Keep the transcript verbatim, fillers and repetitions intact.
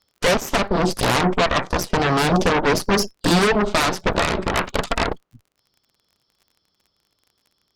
Deshalb muss die Antwort auf das Phänomen Terrorismus ebenfalls globalen Charakter tragen.